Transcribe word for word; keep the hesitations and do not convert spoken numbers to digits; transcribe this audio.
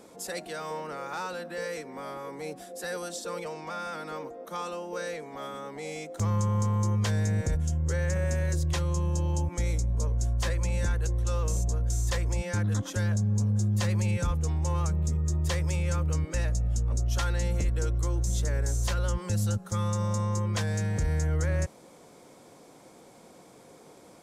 Take you on a holiday, mommy. Say what's on your mind, I'ma call away, mommy. Come and rescue me. Whoa. Take me out the club, whoa. Take me out the trap, whoa. Take me off the market, take me off the map. I'm tryna hit the group chat and tell them it's a come and rescue.